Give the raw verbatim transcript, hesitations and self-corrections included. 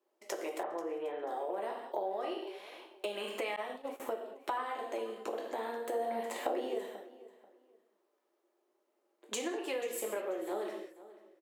esto que estamos viviendo ahora, hoy, en este año, fue parte importante de nuestra vida. Yo no me quiero ir siempre por el doble.